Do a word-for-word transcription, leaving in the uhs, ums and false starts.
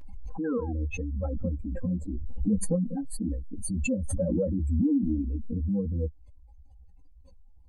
Nature by twenty twenty, yet some estimates suggest that what is really needed is more than a